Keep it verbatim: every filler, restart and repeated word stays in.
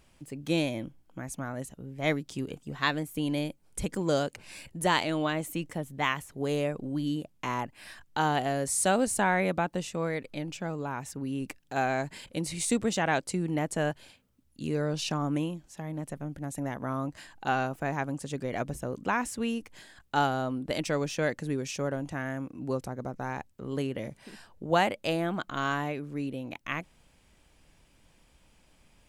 It's again, My Smile is very cute. If you haven't seen it, take a look. N Y C, because that's where we at. Uh, so sorry about the short intro last week. Uh, and super shout out to Netta Yerushalmi. Sorry, Netta, if I'm pronouncing that wrong. Uh, for having such a great episode last week. Um, the intro was short because we were short on time. We'll talk about that later. What am I reading? Act-